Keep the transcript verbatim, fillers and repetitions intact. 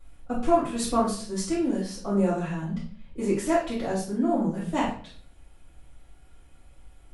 A prompt response to the stimulus, on the other hand, is accepted as the normal effect.